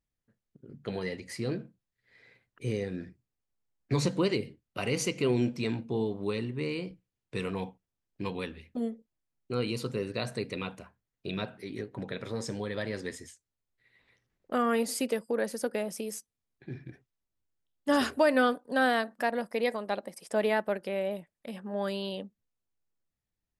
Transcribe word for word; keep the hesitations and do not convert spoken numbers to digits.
como de adicción. Em, no se puede. Parece que un tiempo vuelve, pero no, no vuelve. Mm. ¿No? Y eso te desgasta y te mata. Y, ma- y como que la persona se muere varias veces. Ay, sí, te juro, es eso que decís. Ujú. Ah, Sí. bueno, nada, Carlos, quería contarte esta historia porque es muy,